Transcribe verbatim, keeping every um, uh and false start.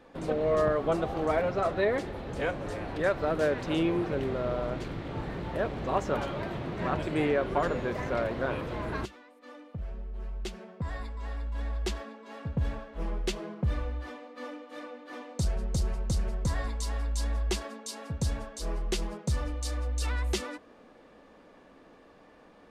More wonderful riders out there. Yep. Yep, other teams and uh, yep, it's awesome. Glad to be a part of this uh, event.